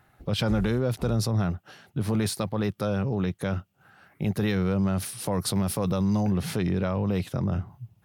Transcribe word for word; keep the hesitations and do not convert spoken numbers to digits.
Vad känner du efter en sån här? Du får lyssna på lite olika intervjuer med folk som är födda noll fyra och liknande.